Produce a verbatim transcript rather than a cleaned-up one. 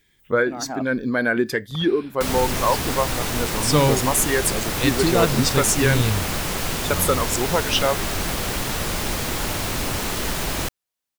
Weil ich bin dann in meiner Lethargie irgendwann morgens aufgewacht und dachte mir so, so, was machst du jetzt? Also viel wird ja nicht passieren. Ich habe es dann aufs Sofa geschafft.